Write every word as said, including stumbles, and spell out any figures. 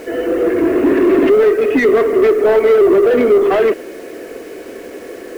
जो इसी वक्त में कौमी और वतनी मुखालिफ